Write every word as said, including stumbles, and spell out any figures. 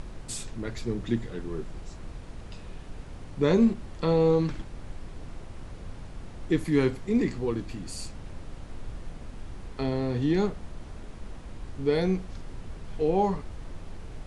maximum click algorithms. Then um, if you have inequalities uh, here, then or